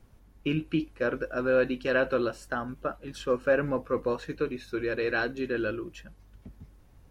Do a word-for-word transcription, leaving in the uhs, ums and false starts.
Il Piccard aveva dichiarato alla stampa il suo fermo proposito di studiare i raggi della luce.